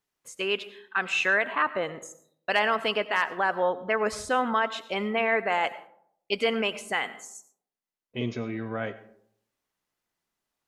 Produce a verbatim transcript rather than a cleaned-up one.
stage. I'm sure it happens, but I don't think at that level, there was so much in there that it didn't make sense. Angel, you're right.